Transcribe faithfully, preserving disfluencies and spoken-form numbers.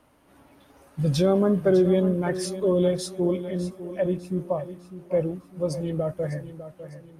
The German-Peruvian Max Euler School in Arequipa, Peru was named after him.